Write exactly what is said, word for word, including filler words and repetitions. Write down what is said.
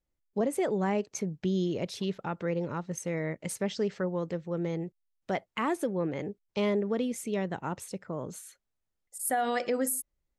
what is it like to be a chief operating officer, especially for World of Women, but as a woman? And what do you see are the obstacles? So it was